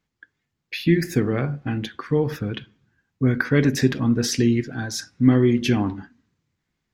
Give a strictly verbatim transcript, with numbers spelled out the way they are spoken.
Peutherer and Crawford were credited on the sleeve as Murray John.